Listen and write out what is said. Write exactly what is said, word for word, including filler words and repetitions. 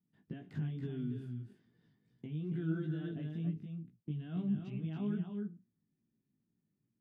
that kind of anger that I think, you know, Jamie Allard